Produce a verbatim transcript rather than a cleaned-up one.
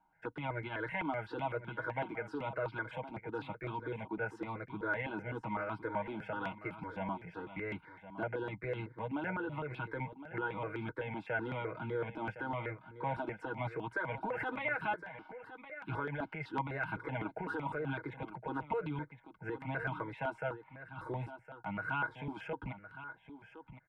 שפירא מגיע אליכם, הרב שלב, את בטח הבא, תיכנסו לאתר שלהם שופ נקודה שפירו ביר נקודה סי או נקודה איי אל, הזמינו את המערך שאתם אוהבים, אפשר להרכיב, כמו שאמרתי, של פי איי, דאבל איי פי איי, ועוד מלא מלא דברים שאתם אולי אוהבים יותר ממה שאני אוהב, אני אוהב יותר מה שאתם אוהבים, כל אחד ימצא את מה שהוא רוצה, אבל כולכם ביחד יכולים להקיש, לא ביחד, כן, אבל כולכם יכולים להקיש קוד קופון הפודיום, זה יקנה לכם חמישה עשר אחוז הנחה, שוב שופ